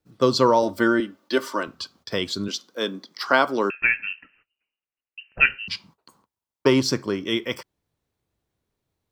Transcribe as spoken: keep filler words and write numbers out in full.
those are all very different takes, and there's and Traveler basically it, it